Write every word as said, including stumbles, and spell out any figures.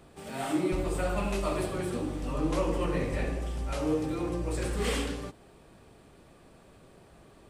আমি খসৰাখন পাব্লিছ কৰিছোঁ নৱেম্বৰৰ ওঠৰ তাৰিখে আৰু এইটো প্ৰচেছটো